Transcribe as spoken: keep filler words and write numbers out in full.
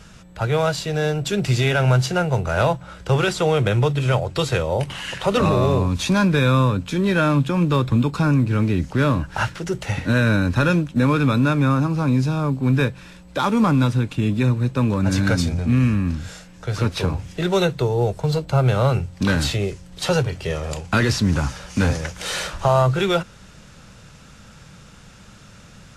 박영아 씨는 준 디제이랑만 친한 건가요? 더블에스옹을 멤버들이랑 어떠세요? 다들 뭐 어, 친한데요. 준이랑 좀 더 돈독한 그런 게 있고요. 아, 뿌듯해. 네, 다른 멤버들 만나면 항상 인사하고, 근데 따로 만나서 이렇게 얘기하고 했던 거는 아직까지는. 음, 그래서 그렇죠. 또 일본에 또 콘서트 하면 네. 같이 찾아뵐게요, 형. 알겠습니다. 네. 네. 아, 그리고